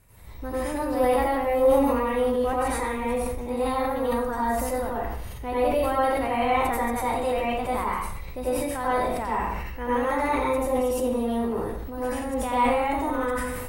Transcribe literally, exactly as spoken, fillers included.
My friends wake up early in the morning before sunrise, and they have a meal called suhoor. Right before the prayer at sunset, they break the fast. This is called iftar. Ramadan ends when you see the new moon. Muslims gather at the mosque